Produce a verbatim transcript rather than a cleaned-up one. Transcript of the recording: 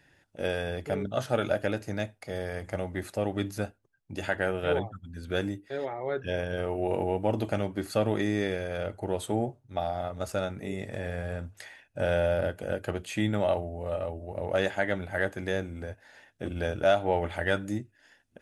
آه، كان مم. من اشهر الاكلات هناك. آه، كانوا بيفطروا بيتزا. دي حاجه اوعى، غريبه بالنسبه لي. اوعى ودي. آه، و- وبرضه كانوا بيفطروا ايه، آه، كرواسو مع مثلا ايه، آه، آه، ك- كابتشينو او او او اي حاجه من الحاجات اللي هي ال- ال- القهوه والحاجات دي.